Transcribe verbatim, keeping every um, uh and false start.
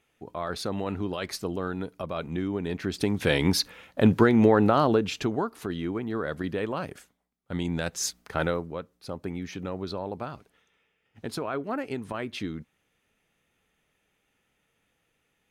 are someone who likes to learn about new and interesting things and bring more knowledge to work for you in your everyday life. I mean, that's kind of what Something You Should Know is all about. And so I want to invite you